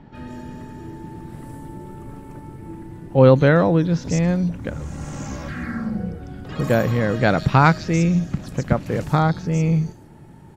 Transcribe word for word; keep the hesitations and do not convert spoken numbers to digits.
Oil barrel we just scanned. Got, we got here, we got epoxy. Let's pick up the epoxy.